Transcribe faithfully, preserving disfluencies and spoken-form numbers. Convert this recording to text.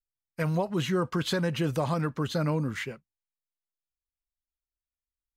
And what was your percentage of the one hundred percent ownership?